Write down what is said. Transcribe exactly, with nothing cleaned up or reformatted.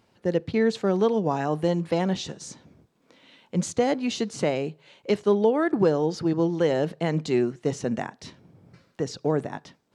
that appears for a little while, then vanishes. Instead, you should say, if the Lord wills, we will live and do this and that, this or that.